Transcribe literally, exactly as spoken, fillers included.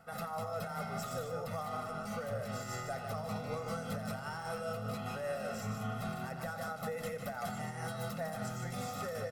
How I was so hard pressed. I called the woman that I love best. I got my baby about half past three.